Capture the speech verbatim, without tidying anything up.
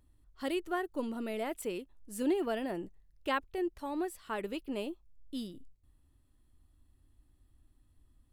हरिद्वार कुंभमेळ्याचे जुने वर्णन captain Thomas हार्डविकने इ.